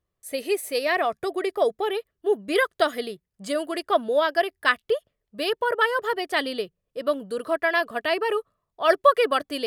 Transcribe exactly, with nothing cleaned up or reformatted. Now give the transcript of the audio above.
ସେହି ସେୟାର୍ ଅଟୋଗୁଡ଼ିକ ଉପରେ ମୁଁ ବିରକ୍ତ ହେଲି ଯେଉଁଗୁଡ଼ିକ ମୋ ଆଗରେ କାଟି ବେପର୍ବାୟ ଭାବେ ଚାଲିଲେ ଏବଂ ଦୁର୍ଘଟଣା ଘଟାଇବାରୁ ଅଳ୍ପକେ ବର୍ତ୍ତିଲେ।